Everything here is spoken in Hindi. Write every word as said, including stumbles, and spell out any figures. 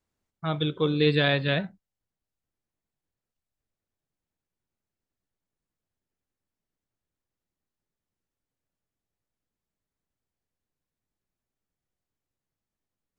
हाँ बिल्कुल, ले जाया जाए।